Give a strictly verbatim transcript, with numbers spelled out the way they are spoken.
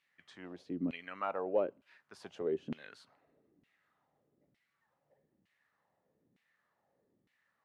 to receive money, no matter what the situation is.